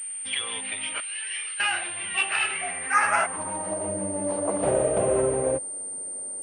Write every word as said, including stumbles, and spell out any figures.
Your location.